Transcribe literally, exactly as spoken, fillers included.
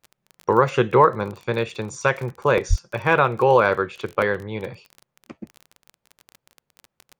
Borussia Dortmund finished in second place, ahead on goal average to Bayern Munich.